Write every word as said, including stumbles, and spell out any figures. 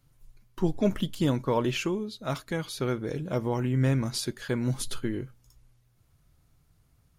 Pour compliquer encore les choses, Harker se révèle avoir lui-même un secret monstrueux.